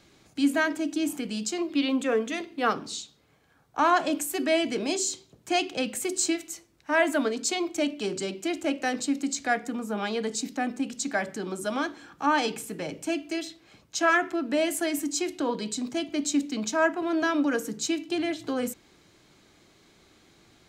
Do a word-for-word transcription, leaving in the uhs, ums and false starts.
Bizden teki istediği için birinci öncül yanlış. A eksi B demiş. Tek eksi çift her zaman için tek gelecektir. Tekten çifti çıkarttığımız zaman ya da çiftten teki çıkarttığımız zaman A eksi B tektir. Çarpı B sayısı çift olduğu için tekle çiftin çarpımından burası çift gelir. Dolayısıyla